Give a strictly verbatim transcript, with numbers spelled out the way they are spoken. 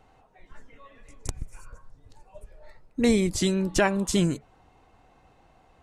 历经将近